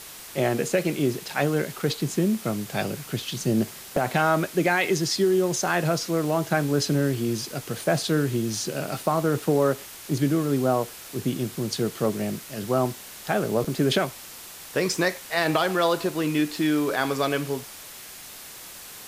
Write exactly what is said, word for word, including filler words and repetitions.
And the second is Tyler Christensen from tyler christensen dot com. The guy is a serial side hustler, longtime listener. He's a professor. He's a father of four. He's been doing really well with the influencer program as well. Tyler, welcome to the show. Thanks, Nick. And I'm relatively new to Amazon Influencer